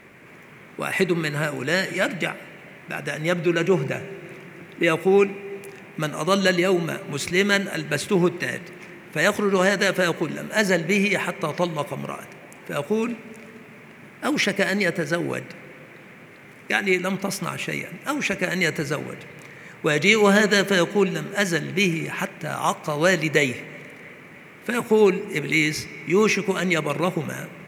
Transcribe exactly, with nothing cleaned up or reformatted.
واحد من هؤلاء يرجع بعد أن يبذل جهده ليقول: من أضل اليوم مسلما ألبسته التاج، فيخرج هذا فيقول: لم أزل به حتى طلق امرأته، فيقول: أوشك أن يتزوج، يعني لم تصنع شيئا، أوشك أن يتزوج. ويجيء هذا فيقول: لم أزل به حتى عق والديه، فيقول إبليس: يوشك أن يبرهما،